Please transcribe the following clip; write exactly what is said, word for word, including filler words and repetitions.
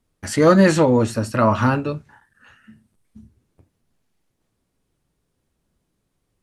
¿Vacaciones o estás trabajando?